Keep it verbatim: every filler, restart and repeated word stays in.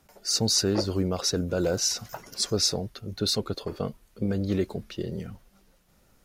cent seize rue Marcel Balas, soixante, deux cent quatre-vingts Magny-lès-Compiègne